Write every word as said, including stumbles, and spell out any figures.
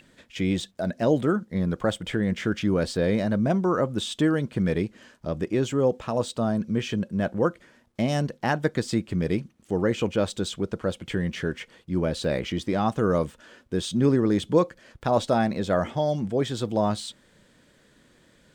She's an elder in the Presbyterian Church U S A and a member of the steering committee of the Israel-Palestine Mission Network and advocacy committee for racial justice with the Presbyterian Church U S A. She's the author of this newly released book, Palestine is Our Home, Voices of Loss.